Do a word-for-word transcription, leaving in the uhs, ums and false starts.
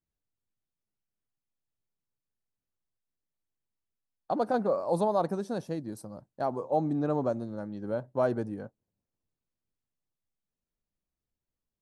Ama kanka o zaman arkadaşın da şey diyor sana. Ya bu on bin lira mı benden önemliydi be? Vay be diyor.